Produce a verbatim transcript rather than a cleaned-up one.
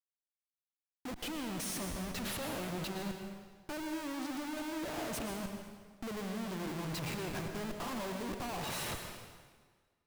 The king sent to find you, and you didn't realize me. But you didn't want to hear, then I'll be off.